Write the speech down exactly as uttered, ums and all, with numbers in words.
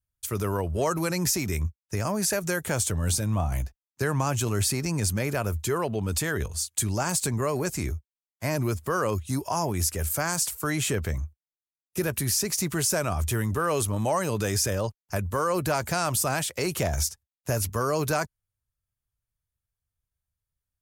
For their award-winning seating, they always have their customers in mind. Their modular seating is made out of durable materials to last and grow with you. And with Burrow, you always get fast, free shipping. Get up to sixty percent off during Burrow's Memorial Day sale at burrow.com slash ACAST. That's burrow dot com.